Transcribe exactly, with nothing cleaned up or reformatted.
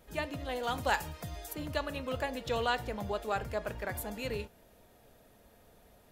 yang dinilai lambat, sehingga menimbulkan gejolak yang membuat warga bergerak sendiri